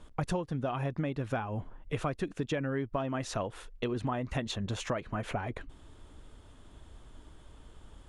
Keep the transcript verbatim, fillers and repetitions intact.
I told him that I had made a vow. If I took the Generu by myself, it was my intention to strike my flag.